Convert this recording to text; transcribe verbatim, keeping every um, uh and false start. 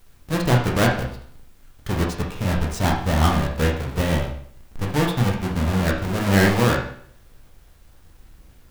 Just after breakfast, to which the camp had sat down at break of day, the horsemen had begun their preliminary work.